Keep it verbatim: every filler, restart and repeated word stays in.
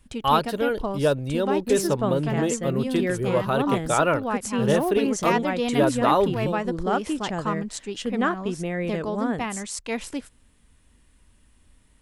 आचरण या नियमों के संबंध में अनुचित व्यवहार के कारण रेफरी अंक या दाव भी